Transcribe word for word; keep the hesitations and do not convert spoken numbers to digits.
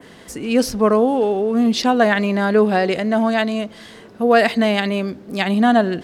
يصبروا وإن شاء الله يعني ينالوها، لأنه يعني هو إحنا يعني يعني هنا